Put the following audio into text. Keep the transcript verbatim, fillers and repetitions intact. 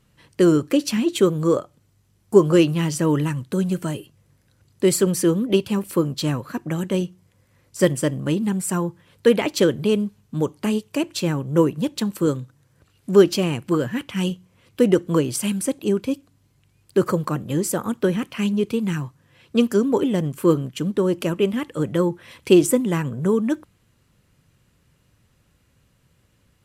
từ cái trái chuồng ngựa của người nhà giàu làng tôi như vậy. Tôi sung sướng đi theo phường trèo khắp đó đây. Dần dần mấy năm sau, tôi đã trở nên một tay kép trèo nổi nhất trong phường. Vừa trẻ vừa hát hay, tôi được người xem rất yêu thích. Tôi không còn nhớ rõ tôi hát hay như thế nào, nhưng cứ mỗi lần phường chúng tôi kéo đến hát ở đâu thì dân làng nô nức